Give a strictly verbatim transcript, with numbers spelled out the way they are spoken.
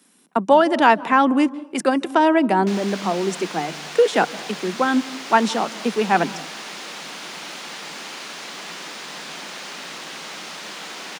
A boy that I've palled with is going to fire a gun when the poll is declared. Two shots if we've won, one shot if we haven't.